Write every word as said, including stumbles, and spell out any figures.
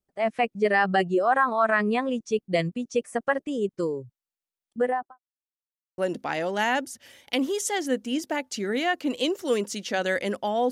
efek jera bagi orang-orang yang licik dan picik seperti itu. Berapa biolabs, and he says that these bacteria can influence each other in all